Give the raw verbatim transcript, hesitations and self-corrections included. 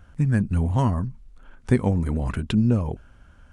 They meant no harm. They only wanted to know.